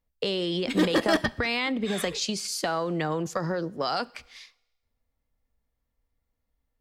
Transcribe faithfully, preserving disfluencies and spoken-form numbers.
a makeup brand because like she's so known for her look.